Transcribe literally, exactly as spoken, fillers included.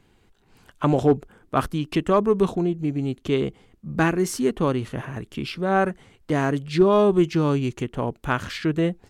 اما خب وقتی کتاب رو بخونید میبینید که بررسی تاریخ هر کشور در جا به جای کتاب پخش شده